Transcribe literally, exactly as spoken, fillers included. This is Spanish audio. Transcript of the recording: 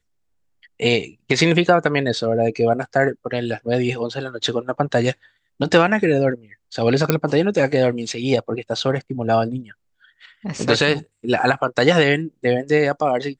Eh, ¿qué significa también eso, verdad? De que van a estar por ahí las nueve diez once de la noche con una pantalla, no te van a querer dormir. O sea, vos le sacas la pantalla y no te va a querer dormir enseguida porque está sobreestimulado el niño. Exacto. Entonces, la- las pantallas deben, deben de apagarse